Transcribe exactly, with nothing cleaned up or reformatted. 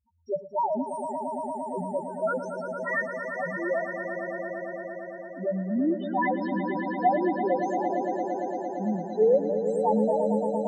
When you try to defend yourself, you give someone